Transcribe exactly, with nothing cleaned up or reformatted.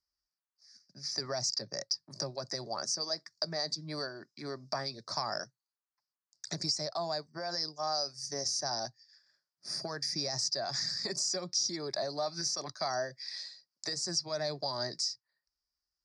the rest of it, the what they want. So like imagine you were you were buying a car. If you say, oh, I really love this uh, Ford Fiesta. It's so cute. I love this little car. This is what I want.